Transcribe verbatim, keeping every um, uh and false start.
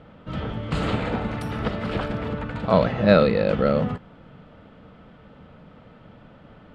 Oh, hell yeah, bro.